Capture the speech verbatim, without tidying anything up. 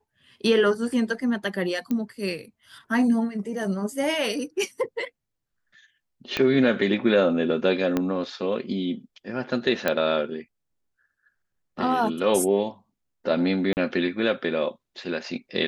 Y el oso siento que me atacaría como que, ay, no, mentiras, no sé. Yo vi una película donde lo atacan un oso y es bastante desagradable. Ah, El lobo, también vi una película, pero se las, eh,